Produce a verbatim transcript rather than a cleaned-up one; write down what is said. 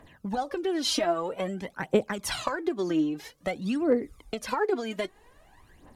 welcome to the show. And I, it's hard to believe that you were, it's hard to believe that